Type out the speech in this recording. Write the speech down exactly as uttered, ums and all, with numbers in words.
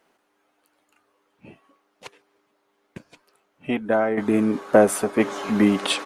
He died in Pacific Beach.